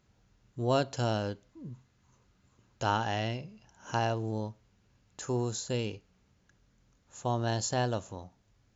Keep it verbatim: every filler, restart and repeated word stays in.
What uh, do I have to say for myself?